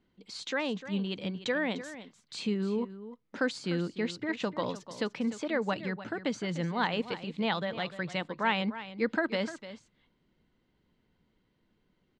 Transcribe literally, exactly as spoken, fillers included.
strength, you need endurance to pursue your spiritual goals. So consider what your purpose is in life. If you've nailed it, like for example, Brian, your purpose